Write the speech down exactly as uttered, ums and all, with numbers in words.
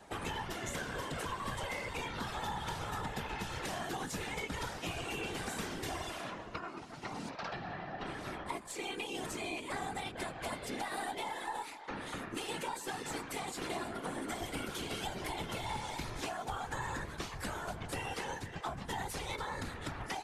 아침이 오지 않을 것 같다면 네가 손짓해주면 오늘을 기억할게. 영원한 것들은 없다지만